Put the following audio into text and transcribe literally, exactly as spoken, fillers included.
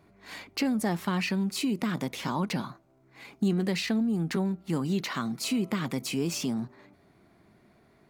正在发生巨大的调整，你们的生命中有一场巨大的觉醒。